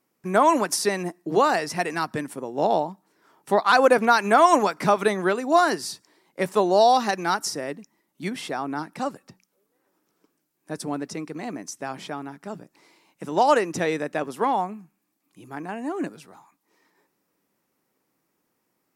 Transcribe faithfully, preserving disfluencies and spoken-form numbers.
known what sin was had it not been for the law. For I would have not known what coveting really was if the law had not said, you shall not covet. That's one of the Ten Commandments, thou shalt not covet. If the law didn't tell you that that was wrong, you might not have known it was wrong.